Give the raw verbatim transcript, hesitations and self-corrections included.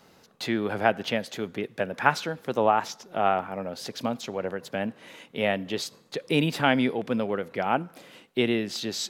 to have had the chance to have been the pastor for the last, uh, I don't know, six months or whatever it's been. And just to, anytime you open the Word of God, it is just